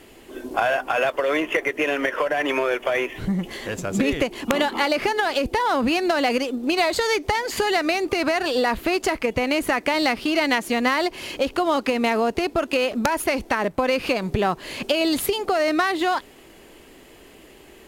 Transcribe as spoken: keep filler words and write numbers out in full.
A, a la provincia que tiene el mejor ánimo del país. Es así. ¿Viste? Bueno, Alejandro, estamos viendo la... Mira, yo de tan solamente ver las fechas que tenés acá en la gira nacional, es como que me agoté porque vas a estar, por ejemplo, el cinco de mayo